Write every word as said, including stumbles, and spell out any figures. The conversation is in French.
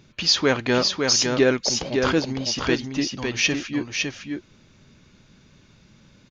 Pisuerga, Cigales comprend treize municipalités dans le chef-lieu.